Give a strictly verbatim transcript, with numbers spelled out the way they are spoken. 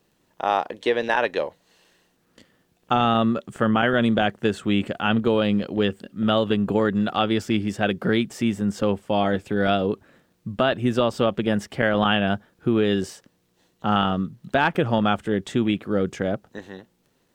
uh, giving that a go. Um, for my running back this week, I'm going with Melvin Gordon. Obviously, he's had a great season so far throughout, but he's also up against Carolina, who is um, back at home after a two-week road trip. Mm-hmm.